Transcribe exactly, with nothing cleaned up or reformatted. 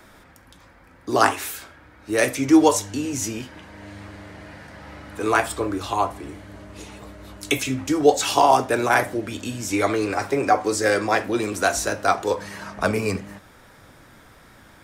life. Yeah, if you do what's easy, then life's going to be hard for you. If you do what's hard, then life will be easy. I mean, I think that was uh, Mike Williams that said that, but I mean,